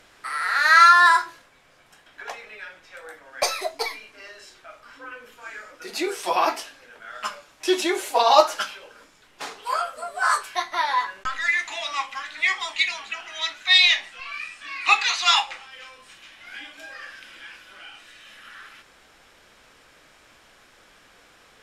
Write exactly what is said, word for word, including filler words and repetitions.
Good evening, I'm Terry Moran. He is a crime fighter of the Did you fart? Did you fart?